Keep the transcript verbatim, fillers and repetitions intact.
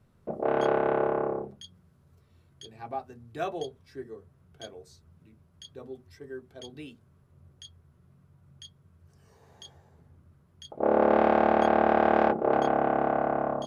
Then how about the double trigger pedals? Double trigger pedal D.